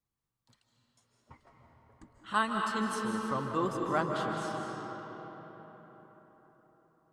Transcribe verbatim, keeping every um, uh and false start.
Hang tinsel from both branches.